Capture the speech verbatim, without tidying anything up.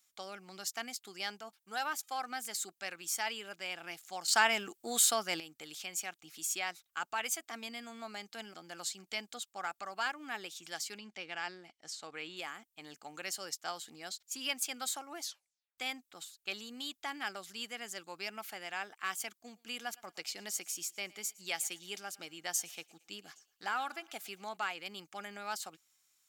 todo el mundo están estudiando nuevas formas de supervisar y de reforzar el uso de la inteligencia artificial. Aparece también en un momento en donde los intentos por aprobar una legislación integral sobre I A en el Congreso de Estados Unidos siguen siendo solo eso. Intentos que limitan a los líderes del gobierno federal a hacer cumplir las protecciones existentes y a seguir las medidas ejecutivas. La orden que firmó Biden impone nuevas obligaciones